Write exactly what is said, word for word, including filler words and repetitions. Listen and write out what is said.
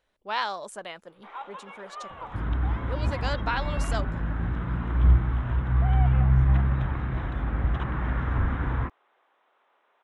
Well, said Anthony, reaching for his checkbook, it was a good bottle of soap.